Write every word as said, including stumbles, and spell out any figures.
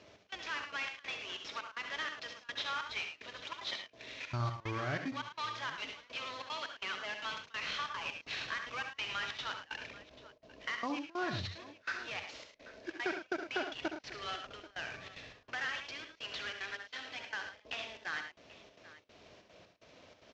Sometimes my funny needs what I'm gonna have to start charging for the pleasure. Alright. One more time and you'll all hold me out there amongst my hide and grabbing my shotgun. Oh, nice. Yes. I think it's too long to learn. But I do seem to remember something about enzyme.